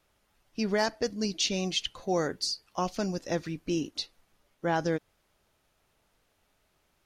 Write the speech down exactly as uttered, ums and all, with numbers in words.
He rapidly changed chords, often with every beat, rather